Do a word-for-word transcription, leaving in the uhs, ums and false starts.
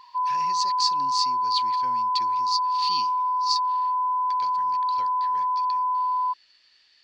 His Excellency was referring to his fees, the government clerk corrected him.